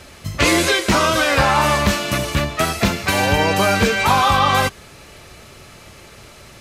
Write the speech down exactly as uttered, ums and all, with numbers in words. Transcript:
Easy coming out. Oh, but it's hard.